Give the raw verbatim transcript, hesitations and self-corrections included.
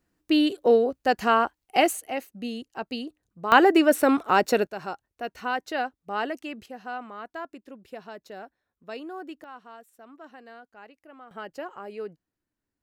PO. तथा SLB. अपि बालदिवसम् आचरतः, तथा च बालकेभ्यः मातापितृभ्यः च वैनोदिकाः संवहन कार्यक्रमाः च आयोज्यन्ते।